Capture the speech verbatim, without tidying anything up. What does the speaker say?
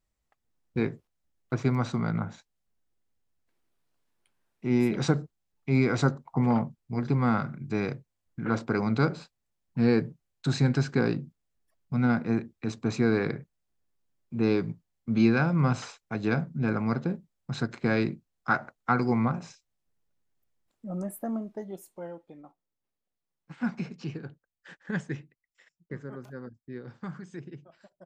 Sí, así más o menos. Y, o sea, y, o sea, como última de las preguntas, eh, ¿tú sientes que hay una eh, especie de, de vida más allá de la muerte? O sea, que hay a- algo más. Honestamente, yo espero que no. Qué chido. Sí, que solo sea vacío. Sí.